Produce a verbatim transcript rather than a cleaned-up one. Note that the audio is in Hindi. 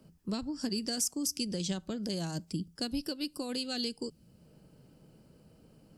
बाबू हरिदास को उसकी दशा पर दया आती। कभी कभी कौड़ी वाले को